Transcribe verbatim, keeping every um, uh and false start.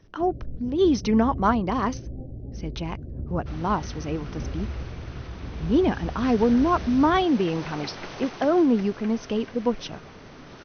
"Oh, please do not mind us," said Jack, who at last was able to speak. "Nina and I will not mind being punished if only you can escape the butcher."